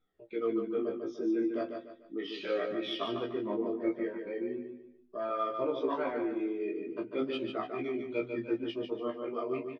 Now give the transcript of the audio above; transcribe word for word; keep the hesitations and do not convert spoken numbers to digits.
كده وقدامك، بس اللي انت مش مش عندك المعلومه الكافيه، فاهمني؟ ف- فانا بصراحه يعني انت بجد شجعتني، وبجد اديتني شويه نصايح حلوه قوي.